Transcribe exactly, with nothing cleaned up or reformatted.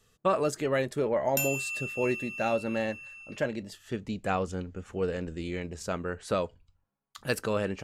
But let's get right into it. We're almost to forty-three thousand, man. I'm trying to get this fifty thousand before the end of the year in December. So let's go ahead and try.